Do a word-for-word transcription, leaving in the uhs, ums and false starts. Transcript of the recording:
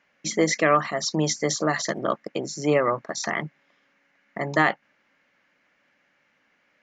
This girl has missed this lesson. Look, it's zero percent. And that